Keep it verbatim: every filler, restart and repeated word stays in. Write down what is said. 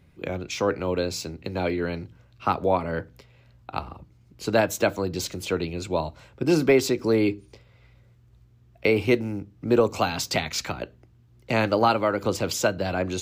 on short notice, and, and now you're in hot water. Um, so that's definitely disconcerting as well. But this is basically a hidden middle-class tax cut. And a lot of articles have said that. I'm just